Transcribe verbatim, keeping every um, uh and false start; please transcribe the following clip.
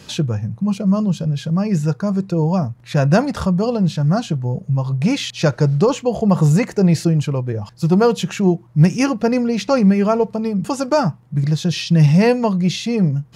שבהם. כמו שאמרנו שהנשמה היא זכה וטהורה. כשאדם מתחבר לנשמה שבו, הוא מרגיש שהקדוש ברוך הוא מחזיק את הנישואין שלו ביחד. זאת אומרת שכשהוא מאיר פנים לאשתו, היא מאירה לו פנים. איפה זה בא? בגלל ששניהם מרגישים